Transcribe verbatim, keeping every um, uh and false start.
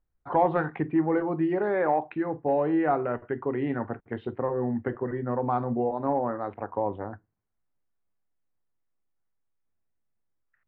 Cosa che ti volevo dire, occhio poi al pecorino, perché se trovi un pecorino romano buono è un'altra cosa. Eh.